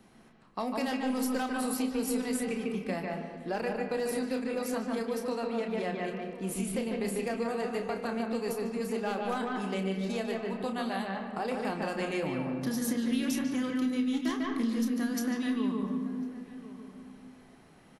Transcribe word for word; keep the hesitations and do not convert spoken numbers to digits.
Aunque en algunos tramos su situación es crítica, la recuperación del río Santiago es todavía viable, insiste la investigadora del Departamento de Estudios del Agua y la Energía de Tonalá, Alejandra de León. Entonces, ¿el río Santiago tiene vida? ¿El río Santiago está vivo?